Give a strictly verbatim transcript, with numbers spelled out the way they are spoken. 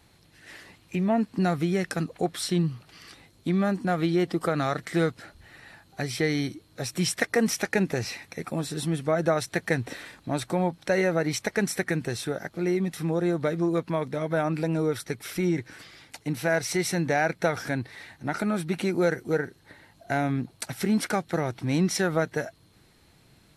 Iemand na wie jy kan opsien, iemand na wie jy toe kan hardloop, as jy, as die stikkend stikkend is. Kyk, ons is mos baie daar stikkend, maar ons kom op tye wat die stikkend stikkend is. So ek wil hê jy moet vanmôre jou Bybel oopmaak, daar by Handelinge hoofstuk vier en vers ses en dertig, en, en dan gaan ons bietjie oor, oor um, vriendskap praat, mense wat